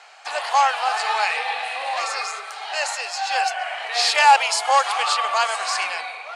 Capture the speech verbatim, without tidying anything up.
The car and runs away. This is this is just shabby sportsmanship if I've ever seen it.